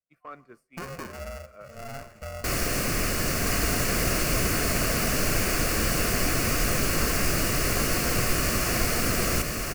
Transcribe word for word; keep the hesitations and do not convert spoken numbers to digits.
be fun to see. Uh, uh,